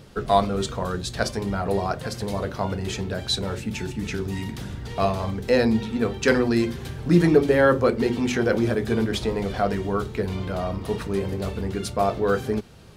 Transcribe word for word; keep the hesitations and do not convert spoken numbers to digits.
on those cards, testing them out a lot, testing a lot of combination decks in our future future league, um, and you know, generally leaving them there, but making sure that we had a good understanding of how they work, and um, hopefully ending up in a good spot where things